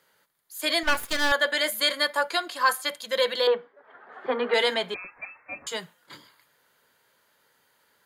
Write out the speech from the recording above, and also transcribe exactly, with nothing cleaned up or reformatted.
Senin maskeni arada böyle zerine takıyorum ki hasret giderebileyim. Seni göremedim. Düşün.